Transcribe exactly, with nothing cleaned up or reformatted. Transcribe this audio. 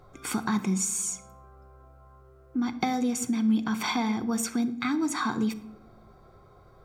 for others. My earliest memory of her was when I was hardly